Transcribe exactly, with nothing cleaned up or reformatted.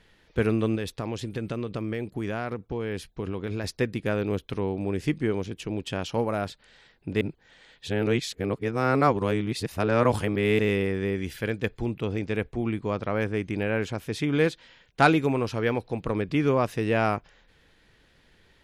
pero en donde estamos intentando también cuidar pues, pues lo que es la estética de nuestro municipio. Hemos hecho muchas obras de señores que nos quedan abro ahí Luis sale de, de diferentes puntos de interés público a través de itinerarios accesibles, tal y como nos habíamos comprometido hace ya